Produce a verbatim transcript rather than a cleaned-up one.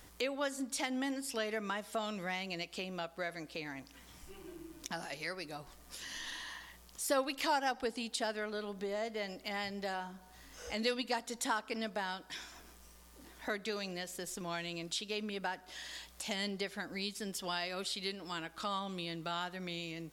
It wasn't ten minutes later, my phone rang and it came up, Reverend Karen. I thought, here we go. So we caught up with each other a little bit, and and uh, and then we got to talking about her doing this this morning, and she gave me about ten different reasons why. Oh, she didn't want to call me and bother me, and